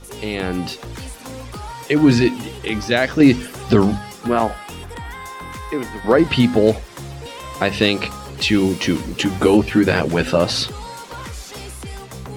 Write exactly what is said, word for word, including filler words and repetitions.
and it was exactly the well, it was the right people, I think, to to to go through that with us.